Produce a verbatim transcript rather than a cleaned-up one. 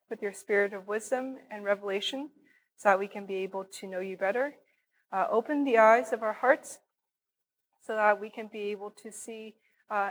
with your spirit of wisdom and revelation so that we can be able to know you better. Uh, open the eyes of our hearts so that we can be able to see